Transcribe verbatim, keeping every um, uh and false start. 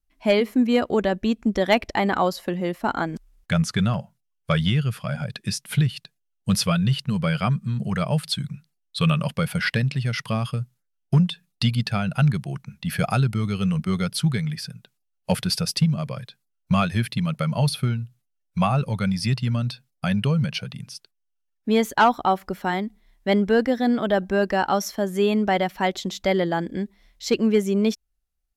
helfen wir oder bieten direkt eine Ausfüllhilfe an. Ganz genau. Barrierefreiheit ist Pflicht. Und zwar nicht nur bei Rampen oder Aufzügen, sondern auch bei verständlicher Sprache und digitalen Angeboten, die für alle Bürgerinnen und Bürger zugänglich sind. Oft ist das Teamarbeit. Mal hilft jemand beim Ausfüllen, mal organisiert jemand einen Dolmetscherdienst. Mir ist auch aufgefallen, wenn Bürgerinnen oder Bürger aus Versehen bei der falschen Stelle landen, schicken wir sie nicht